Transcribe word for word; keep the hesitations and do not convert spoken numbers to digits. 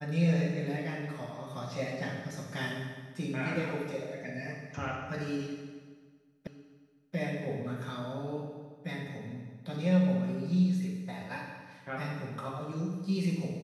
อันนี้เลยเป็นรายการขอขอแชร์จากประสบการณ์จริงที่ได้พบเจอกันนะครับพอดีแฟนผมมาเขาแฟนผม ตอนนี้ผมอายุยี่สิบแปดละแฟนผมเขาอายุยี่สิบหก